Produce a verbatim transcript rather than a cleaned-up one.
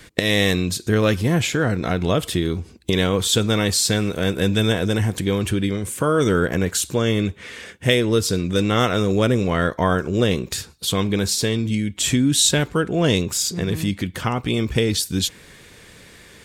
And they're like, yeah, sure, I'd, I'd love to, you know. So then I send, and, and then and then I have to go into it even further and explain, hey, listen, the knot and the wedding wire aren't linked, so I'm going to send you two separate links, mm-hmm. and if you could copy and paste this.